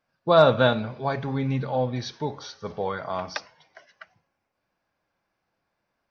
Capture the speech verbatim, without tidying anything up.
Well then, why do we need all these books? The boy asked.